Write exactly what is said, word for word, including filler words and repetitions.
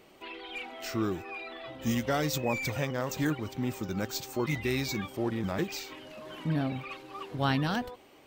True. Do you guys want to hang out here with me for the next forty days and forty nights? No. Why not?